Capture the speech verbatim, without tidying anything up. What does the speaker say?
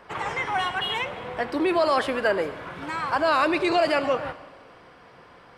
তুমি বলো অসুবিধা নেই। না আমি কি করে জানবো?